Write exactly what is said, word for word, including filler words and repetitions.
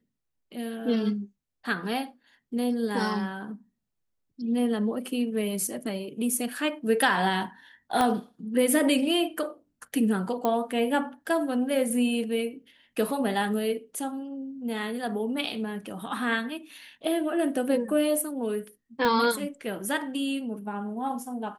ờ, Ừ. thẳng ấy, nên Vâng. là nên là mỗi khi về sẽ phải đi xe khách, với cả là ờ, về gia đình ấy cậu, thỉnh thoảng cậu có cái gặp các vấn đề gì về kiểu không phải là người trong nhà như là bố mẹ mà kiểu họ hàng ấy. Ê, mỗi lần tớ về Ừ. quê xong rồi mẹ À, sẽ kiểu dắt đi một vòng đúng không, xong gặp